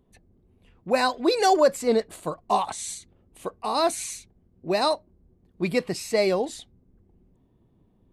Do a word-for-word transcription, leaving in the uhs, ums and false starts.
Well, we know what's in it for us. For us, well, we get the sales.